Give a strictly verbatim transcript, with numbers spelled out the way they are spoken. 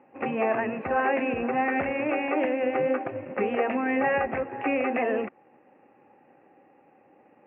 പ്രിയമുള്ള ദുഃഖികൾ